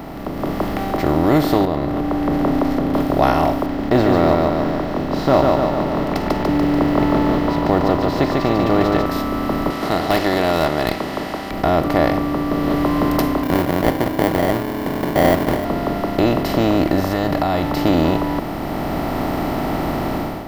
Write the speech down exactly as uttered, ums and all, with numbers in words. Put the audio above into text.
Jerusalem. Wow. Israel. So, supports up to sixteen joysticks. Huh, like you're gonna have that many. Okay. A T Z I T.